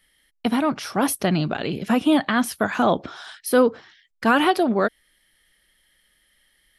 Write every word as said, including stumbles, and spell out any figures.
if I don't trust anybody, if I can't ask for help? So God had to work